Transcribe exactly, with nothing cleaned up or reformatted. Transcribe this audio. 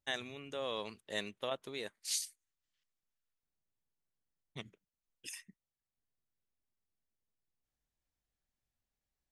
el mundo en toda tu vida?